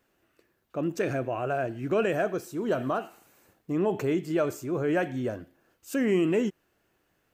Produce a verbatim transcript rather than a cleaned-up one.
咁即係話咧，如果你係一個小人物，你屋企只有少許一二人，雖然你